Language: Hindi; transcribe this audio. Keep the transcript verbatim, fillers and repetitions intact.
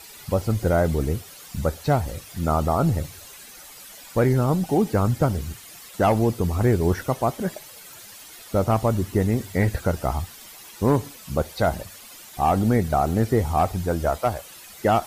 बसंत राय बोले, बच्चा है, नादान है, परिणाम को जानता नहीं, क्या वो तुम्हारे रोष का पात्र है? प्रतापादित्य ने ऐंठ कर कहा, हूँ, बच्चा है, आग में डालने से हाथ जल जाता है, क्या